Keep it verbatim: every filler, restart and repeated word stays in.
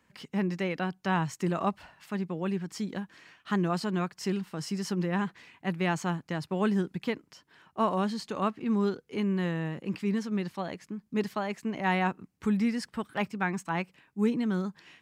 kandidater, der stiller op for de borgerlige partier, har nosser nok til, for at sige det som det er, at være sig deres borgerlighed bekendt, og også stå op imod en, øh, en kvinde som Mette Frederiksen. Mette Frederiksen er jeg politisk på rigtig mange stræk uenig med,